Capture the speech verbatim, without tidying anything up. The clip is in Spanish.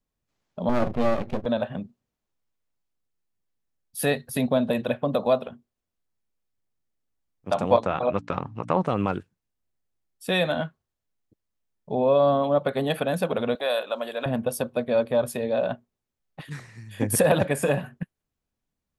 Vamos a ver qué, qué opina la gente. Sí, cincuenta y tres punto cuatro. No estamos tan, no Tampoco. está- no estamos tan mal. Sí, nada. Hubo una pequeña diferencia, pero creo que la mayoría de la gente acepta que va a quedar ciega, sea lo que sea.